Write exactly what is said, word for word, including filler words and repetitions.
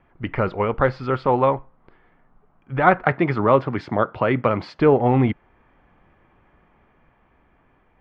because oil prices are so low. That, I think, is a relatively smart play, but I'm still only